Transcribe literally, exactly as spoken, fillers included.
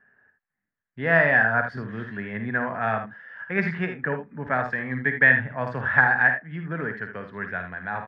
Yeah, yeah, absolutely. And you know, um, I guess you can't go without saying. And Big Ben also had. I, you literally took those words out of my mouth.